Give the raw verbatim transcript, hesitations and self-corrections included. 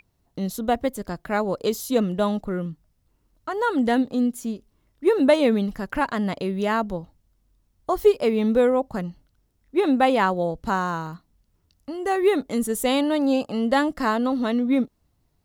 nsu bɛpete kakra wɔ esuam dɔnkorom. Ɔnam dam nti, wim bɛyɛ win kakra ana ewia abɔ. Ofi ewimbe rokwan, wim bɛyɛ awɔ paa. Nda wim nsesɛn no nye ndanka no hwan wim